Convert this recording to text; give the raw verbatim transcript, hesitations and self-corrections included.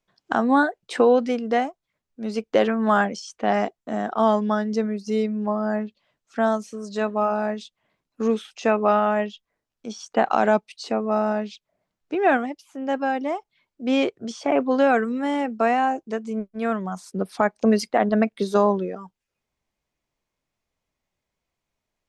Ama çoğu dilde müziklerim var işte e, Almanca müziğim var, Fransızca var, Rusça var, işte Arapça var. Bilmiyorum hepsinde böyle bir bir şey buluyorum ve bayağı da dinliyorum aslında. Farklı müzikler demek güzel oluyor.